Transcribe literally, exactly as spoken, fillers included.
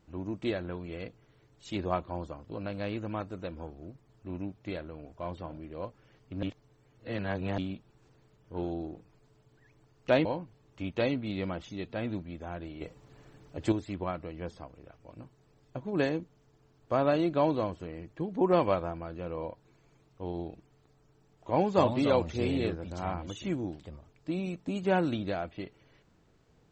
လူလူတရလုံးရဲ့ရှေ့သွားခေါင်းဆောင်သူနိုင်ငံရေးသမားတက်တက်မဟုတ်ဘူးလူလူတရလုံးကိုခေါင်းဆောင်ပြီးတော့ဒီနေ့အဲနိုင်ငံဟိုတိုင်းဒီတိုင်းပြည်ထဲမှာရှိတဲ့တိုင်းသူပြည်သားတွေရဲ့အကျိုးစီးပွားအတွက်ရွက်ဆောင်နေတာပေါ့နော်အခုလည်းဘာသာရေးခေါင်းဆောင်ဆိုရင်ဒုဗုဒ္ဓဘာသာမှာကြတော့ဟိုခေါင်းဆောင်တယောက်ထင်းရဲ့စကားမရှိဘူးတီးတီးခြားလီဒါအဖြစ်